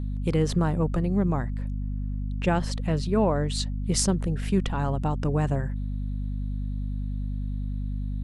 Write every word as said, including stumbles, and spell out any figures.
It is my opening remark, just as yours is something futile about the weather.